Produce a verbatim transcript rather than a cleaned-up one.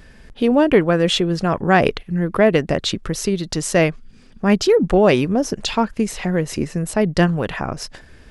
He wondered whether she was not right, and regretted that she proceeded to say, "My dear boy, you mustn't talk these heresies inside Dunwood House."